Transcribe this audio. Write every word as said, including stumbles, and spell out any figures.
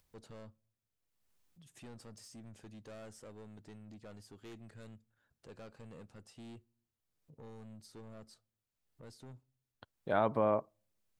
Mutter vierundzwanzig sieben für die da ist, aber mit denen die gar nicht so reden können, der gar keine Empathie und so hat. Weißt du? Ja, aber